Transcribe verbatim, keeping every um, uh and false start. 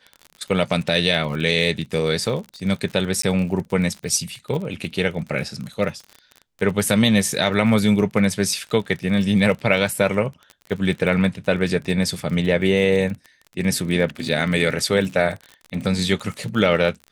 pues, con la pantalla O L E D y todo eso, sino que tal vez sea un grupo en específico el que quiera comprar esas mejoras. Pero pues también es, hablamos de un grupo en específico que tiene el dinero para gastarlo, que literalmente tal vez ya tiene su familia bien, tiene su vida pues ya medio resuelta. Entonces yo creo que la verdad